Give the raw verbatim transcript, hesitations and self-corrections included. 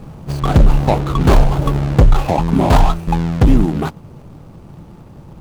I'm Hawkmoth. Hawkmoth. You